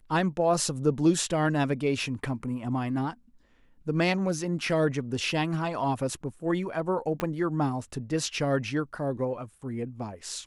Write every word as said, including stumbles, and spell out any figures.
I'm boss of the Blue Star Navigation Company, am I not? The man was in charge of the Shanghai office before you ever opened your mouth to discharge your cargo of free advice.